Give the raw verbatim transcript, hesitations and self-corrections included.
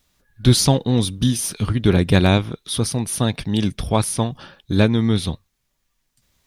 deux cent onze BIS rue de la Galave, soixante-cinq mille trois cents Lannemezan